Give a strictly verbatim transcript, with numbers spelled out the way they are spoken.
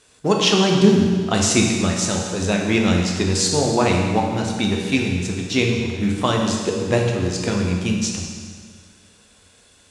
What shall I do? I said to myself as I realized in a small way what must be the feelings of a general who finds that the battle is going against him.